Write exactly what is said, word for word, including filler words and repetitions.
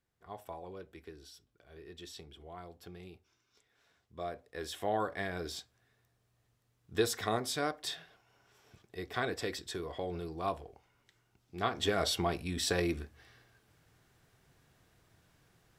I'll follow it because it just seems wild to me. But as far as this concept, it kind of takes it to a whole new level. Not just might you save